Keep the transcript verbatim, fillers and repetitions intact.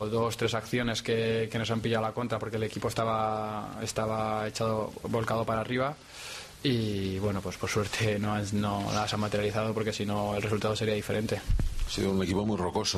dos, tres acciones que, que nos han pillado la contra porque el equipo estaba, estaba echado, volcado para arriba. Y bueno, pues por suerte no, no las han materializado porque si no el resultado sería diferente. Ha sido un equipo muy rocoso.